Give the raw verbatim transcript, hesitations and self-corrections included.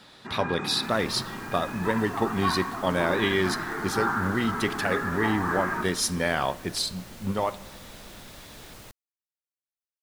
public space. But when we put music on our ears, is that we dictate, we want this now. It's not